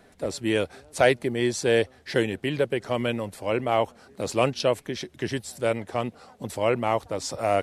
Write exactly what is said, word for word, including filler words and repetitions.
dass wir zeitgemäße, schöne Bilder bekommen und vor allem auch, dass Landschaft geschützt werden kann und vor allem auch, dass